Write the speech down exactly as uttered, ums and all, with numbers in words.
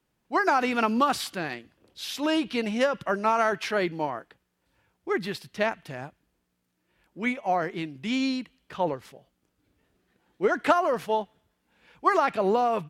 We're not even a Mustang. Sleek and hip are not our trademark. We're just a tap-tap. We are indeed colorful. We're colorful. We're like a love